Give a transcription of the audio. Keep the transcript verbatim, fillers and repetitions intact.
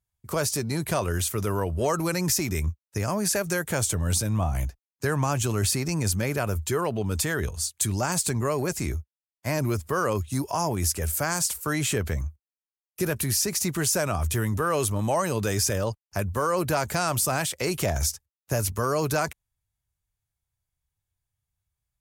Quest did new colors for their award-winning seating. They always have their customers in mind. Their modular seating is made out of durable materials to last and grow with you. And with Burrow, you always get fast, free shipping. Get up to sixty percent off during Burrow's Memorial Day sale at burrow.com slash ACAST. That's burrow dot com.